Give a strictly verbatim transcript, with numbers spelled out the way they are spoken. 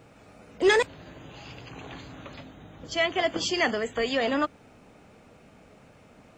Non è... C'è anche la piscina dove sto io e non ho...